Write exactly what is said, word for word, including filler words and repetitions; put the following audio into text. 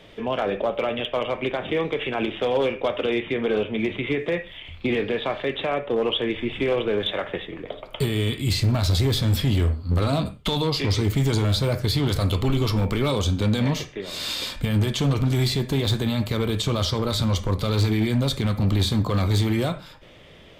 Demora de cuatro años para su aplicación, que finalizó el cuatro de diciembre de dos mil diecisiete, y desde esa fecha todos los edificios deben ser accesibles. Eh, y sin más, así de sencillo, ¿verdad? Todos sí. los edificios deben ser accesibles, tanto públicos como privados, ¿entendemos? Bien, de hecho, en dos mil diecisiete ya se tenían que haber hecho las obras en los portales de viviendas que no cumpliesen con la accesibilidad.